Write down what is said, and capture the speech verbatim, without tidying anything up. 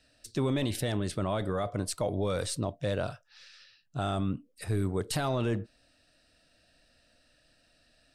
There were many families when I grew up, and it's got worse, not better, um, who were talented,